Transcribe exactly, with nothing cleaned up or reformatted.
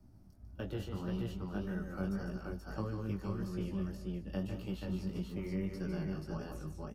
Additionally, Additionally under apartheid, colored people received, received education superior to that of white.